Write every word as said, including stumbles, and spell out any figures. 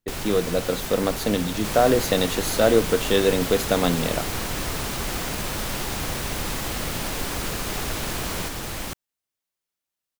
L'obiettivo della trasformazione digitale sia necessario procedere in questa maniera.